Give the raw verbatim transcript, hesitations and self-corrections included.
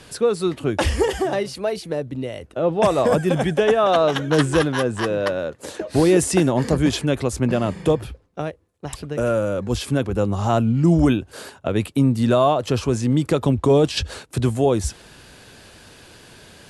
C'est quoi ce truc? عيش مع بنات. Voilà, هذه البداية مازال مازال. بو ياسين انترفيو شفناك لا سيمين ديرنا توب. Ouais. Euh, bon, je finis avec avec Indila. Tu as choisi Mika comme coach. For The Voice.